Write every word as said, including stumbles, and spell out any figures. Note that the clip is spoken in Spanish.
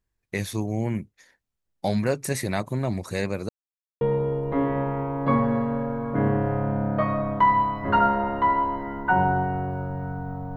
Es un hombre obsesionado con una mujer, ¿verdad?